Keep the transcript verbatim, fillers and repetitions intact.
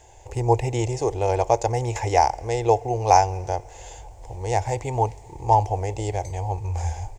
พี่มุดให้ดีที่สุดเลยแล้วก็จะไม่มีขยะไม่รกรุงรังแต่ผมไม่อยากให้พี่มุดมองผมไม่ดีแบบนี้ผม